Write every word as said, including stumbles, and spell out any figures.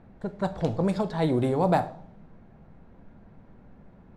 แต่ผมก็ไม่เข้าใจอยู่ดีว่าแบบ